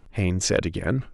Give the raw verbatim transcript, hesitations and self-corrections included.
Haynes said again.